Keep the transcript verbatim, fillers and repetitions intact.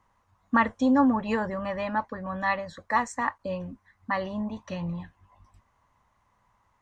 Martino murió de un edema pulmonar en su casa en Malindi, Kenia.